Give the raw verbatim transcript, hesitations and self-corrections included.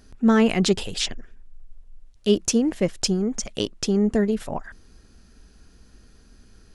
My education, eighteen fifteen to eighteen thirty-four.